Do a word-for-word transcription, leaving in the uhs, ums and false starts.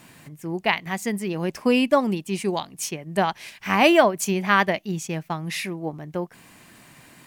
满足感，它甚至也会推动你继续往前的。还有其他的一些方式，我们都